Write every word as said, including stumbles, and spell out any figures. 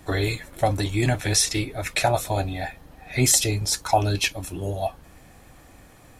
degree from the University of California, Hastings College of Law.